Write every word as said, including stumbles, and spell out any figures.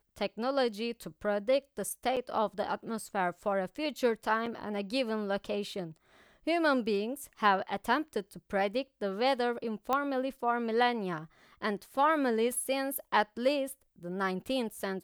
technology to predict the state of the atmosphere for a future time and a given location. Human beings have attempted to predict the weather informally for millennia, and formally since at least the nineteenth century.